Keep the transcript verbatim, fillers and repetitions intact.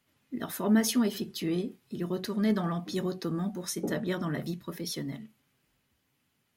Leur formation effectuée, ils retournaient dans l'Empire ottoman pour s'établir dans la vie professionnelle.